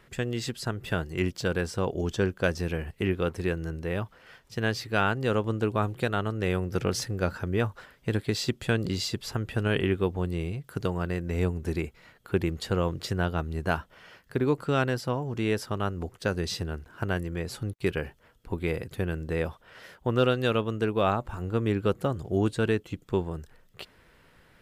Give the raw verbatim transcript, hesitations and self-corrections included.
시편 이십삼 편 일 절에서 오 절까지를 읽어드렸는데요. 지난 시간 여러분들과 함께 나눈 내용들을 생각하며 이렇게 시편 이십삼 편을 읽어보니 그동안의 내용들이 그림처럼 지나갑니다. 그리고 그 안에서 우리의 선한 목자 되시는 하나님의 손길을 보게 되는데요. 오늘은 여러분들과 방금 읽었던 오 절의 뒷부분